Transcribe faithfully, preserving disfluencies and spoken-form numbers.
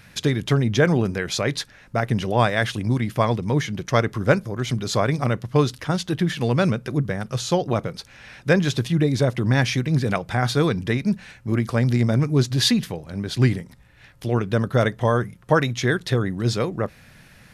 State Attorney General in their sights. Back in July, Ashley Moody filed a motion to try to prevent voters from deciding on a proposed constitutional amendment that would ban assault weapons. Then, just a few days after mass shootings in El Paso and Dayton, Moody claimed the amendment was deceitful and misleading. Florida Democratic Party Chair Terry Rizzo